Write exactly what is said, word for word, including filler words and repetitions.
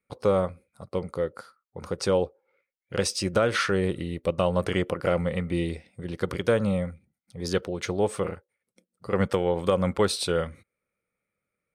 о том, как он хотел расти дальше и подал на три программы эм би эй в Великобритании, везде получил оффер. Кроме того, в данном посте